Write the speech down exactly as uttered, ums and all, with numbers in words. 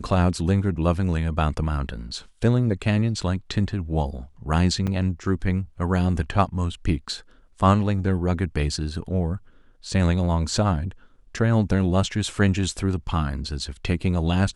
Clouds lingered lovingly about the mountains, filling the canyons like tinted wool, rising and drooping around the topmost peaks, fondling their rugged bases, or, sailing alongside, trailed their lustrous fringes through the pines as if taking a last